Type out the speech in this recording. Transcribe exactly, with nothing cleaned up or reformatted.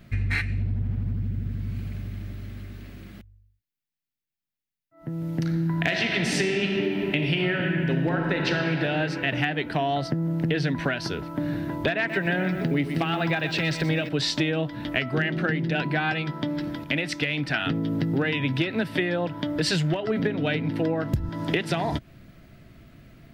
As you can see and hear, the work that Jeremy does at Havoc Calls is impressive. That afternoon, we finally got a chance to meet up with Steele at Grand Prairie Duck Guiding, and it's game time. Ready to get in the field. This is what we've been waiting for. It's on.